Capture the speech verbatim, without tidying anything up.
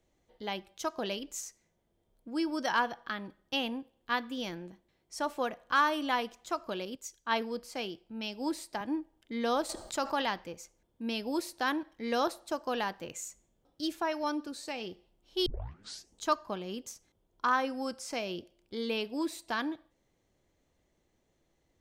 like chocolates, we would add an en at the end. So for I like chocolates, I would say me gustan los chocolates. Me gustan los chocolates. If I want to say he likes chocolates, I would say le gustan